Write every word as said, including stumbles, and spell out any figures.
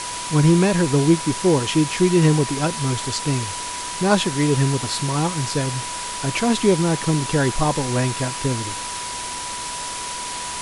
When he met her the week before, she had treated him with the utmost esteem. Now she greeted him with a smile and said, "I trust you have not come to carry Papa away in captivity."